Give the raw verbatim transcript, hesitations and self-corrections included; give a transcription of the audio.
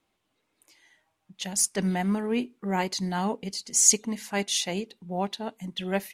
Just a memory, right now it is signified shade, water and the refuge.